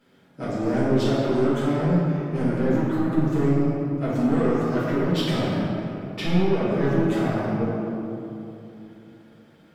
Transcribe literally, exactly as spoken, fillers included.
of the hours after their kind, and of every creeping thing of the earth after its kind, two of every kind